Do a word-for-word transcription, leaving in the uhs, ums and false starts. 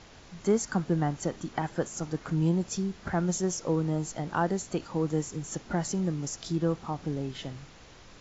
This complemented the efforts of the community, premises owners, and other stakeholders in suppressing the mosquito population.